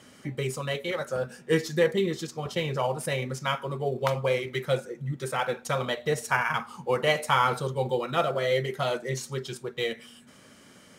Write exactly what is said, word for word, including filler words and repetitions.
based on their character. It's their opinion is just going to change all the same. It's not going to go one way because you decided to tell them at this time or that time, so it's going to go another way because it switches with their